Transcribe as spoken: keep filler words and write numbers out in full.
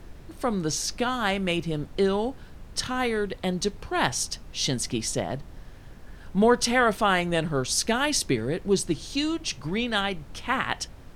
from the sky made him ill, tired, and depressed, Shinsky said. More terrifying than her sky spirit was the huge green-eyed cat